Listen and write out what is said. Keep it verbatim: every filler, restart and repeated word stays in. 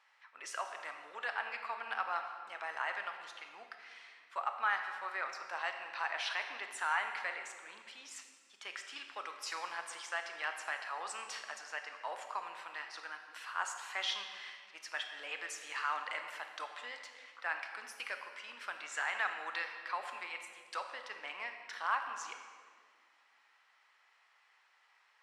Und ist auch in der Mode angekommen, aber ja beileibe noch nicht genug. Vorab mal, bevor wir uns unterhalten, ein paar erschreckende Zahlen. Quelle ist Greenpeace. Die Textilproduktion hat sich seit dem Jahr zweitausend, also seit dem Aufkommen von der sogenannten Fast Fashion, wie zum Beispiel Labels wie H und M, verdoppelt. Dank günstiger Kopien von Designermode kaufen wir jetzt die doppelte Menge, tragen sie